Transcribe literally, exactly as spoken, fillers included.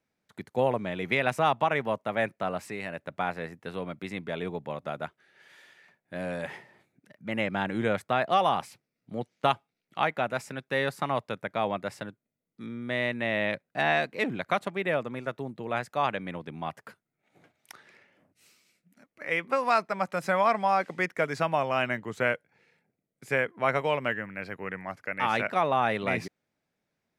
kaksikymmentäkolme, eli vielä saa pari vuotta venttailla siihen, että pääsee sitten Suomen pisimpiä liukuportaita öö, menemään ylös tai alas, mutta aikaa tässä nyt ei ole sanottu, että kauan tässä nyt menee. Ää, kyllä, katso videolta, miltä tuntuu lähes kahden minuutin matka. Ei välttämättä, se on varmaan aika pitkälti samanlainen kuin se, se vaikka kolmenkymmenen sekunnin matka. Niissä, aika lailla. Niissä,